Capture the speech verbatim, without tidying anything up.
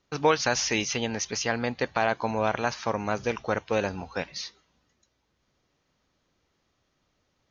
Estas bolsas se diseñan especialmente para acomodar las formas del cuerpo de las mujeres.